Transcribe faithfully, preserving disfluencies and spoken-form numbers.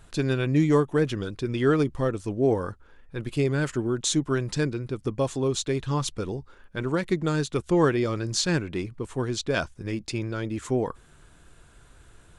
in a New York regiment in the early part of the war and became afterward superintendent of the Buffalo State Hospital and a recognized authority on insanity before his death in eighteen ninety-four.